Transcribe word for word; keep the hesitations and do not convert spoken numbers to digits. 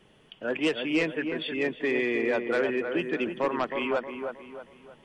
Al día siguiente el presidente a través de Twitter informa que iba